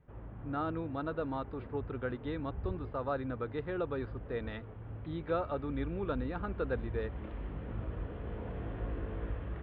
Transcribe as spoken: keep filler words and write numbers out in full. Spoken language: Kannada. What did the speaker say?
ನಾನು ಮನದ ಮಾತು ಶ್ರೋತೃಗಳಿಗೆ ಮತ್ತೊಂದು ಸವಾಲಿನ ಬಗ್ಗೆ ಹೇಳಬಯಸುತ್ತೇನೆ. ಈಗ ಅದು ನಿರ್ಮೂಲನೆಯ ಹಂತದಲ್ಲಿದೆ.